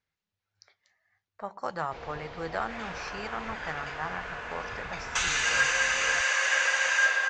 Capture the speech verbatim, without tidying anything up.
Poco dopo le due donne uscirono per andare alla corte d'assillo.